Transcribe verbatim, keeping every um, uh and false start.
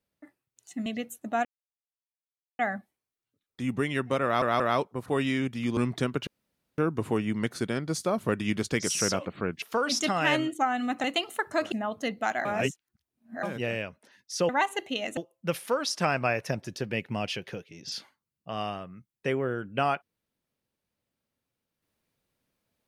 So maybe it's the butter. Do you bring your butter out out, out before you, do you room temperature before you mix it into stuff, or do you just take it straight so, out the fridge? First it depends time, on what, the, I think for cooking, melted butter. I, yeah, yeah, yeah. So the recipe is. The first time I attempted to make matcha cookies, um, they were not